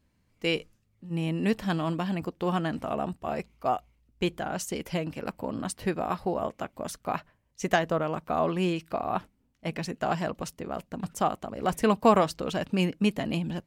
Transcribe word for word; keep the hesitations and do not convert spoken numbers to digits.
niin nythän on vähän niin kuin tuhannen taalan paikka pitää siitä henkilökunnasta hyvää huolta, koska sitä ei todellakaan ole liikaa, eikä sitä ole helposti välttämättä saatavilla. Et silloin korostuu se, että mi- miten ihmiset